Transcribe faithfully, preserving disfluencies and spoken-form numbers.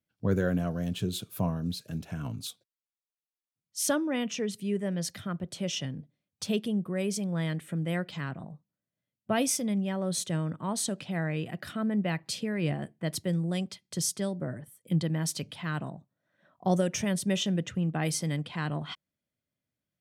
where there are now ranches, farms, and towns. Some ranchers view them as competition, taking grazing land from their cattle. Bison in Yellowstone also carry a common bacteria that's been linked to stillbirth in domestic cattle, although transmission between bison and cattle